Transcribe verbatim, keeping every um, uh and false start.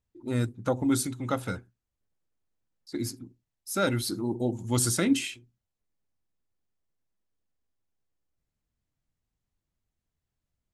É, tal como eu sinto com café. C- c- Sério, c- o- o- você sente?